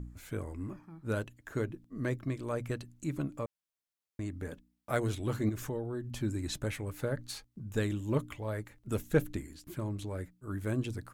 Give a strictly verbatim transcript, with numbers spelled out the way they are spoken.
film mm-hmm. that could make me like it even a tiny bit. I was looking forward to the special effects. They look like the fifties. Films like Revenge of the